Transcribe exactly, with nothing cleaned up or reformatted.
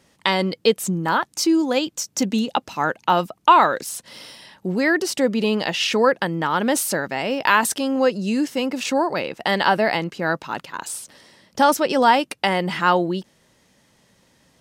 And it's not too late to be a part of ours. We're distributing a short anonymous survey asking what you think of Shortwave and other N P R podcasts. Tell us what you like and how we